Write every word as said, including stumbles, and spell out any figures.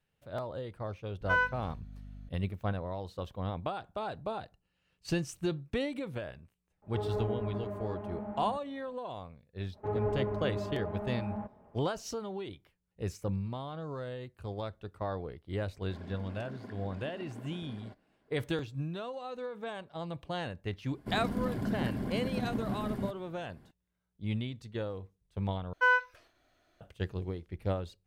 L A car shows dot com, and you can find out where all the stuff's going on. But, but, but, since the big event, which is the one we look forward to all year long, is going to take place here within less than a week, it's the Monterey Collector Car Week. Yes, ladies and gentlemen, that is the one. That is the, if there's no other event on the planet that you ever attend, any other automotive event, you need to go to Monterey that particular week, because